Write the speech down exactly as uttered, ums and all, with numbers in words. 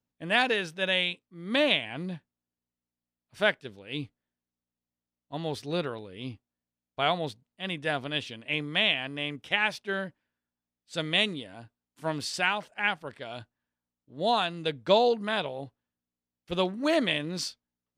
And that is that a man, effectively, almost literally, by almost any definition, a man named Caster Semenya from South Africa won the gold medal for the women's